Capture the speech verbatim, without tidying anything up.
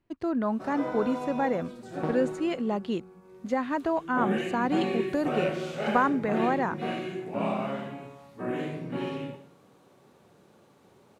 ᱦᱚᱭᱛᱚ ᱱᱚᱝᱠᱟᱱ ᱯᱚᱨᱤᱥᱮᱵᱟ ᱨᱮᱢ ᱨᱟᱹᱥᱤᱭᱟᱹᱜ ᱞᱟᱹᱜᱤᱫ ᱡᱟᱦᱟᱸ ᱫᱚ ᱟᱢ ᱥᱟᱹᱨᱤ ᱩᱛᱟᱹᱨ ᱜᱮ ᱵᱟᱢ ᱵᱮᱣᱦᱟᱨᱟ,